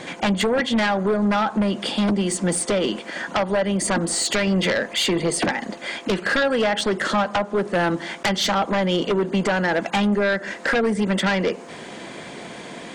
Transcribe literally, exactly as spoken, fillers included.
And George now will not make Candy's mistake of letting some stranger shoot his friend. If Curly actually caught up with them and shot Lenny, it would be done out of anger. Curly's even trying to